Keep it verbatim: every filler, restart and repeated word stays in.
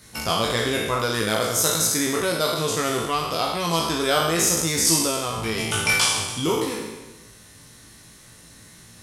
තම කැබිනට් මණ්ඩලයේ නැවත සකස් කිරීමට දකුණු ඔස්ට්‍රේලියානු ප්‍රාන්ත අග්‍රාමාත්‍යවරයා මේ සතියේ සූදානම් වේ. ලෝකෙ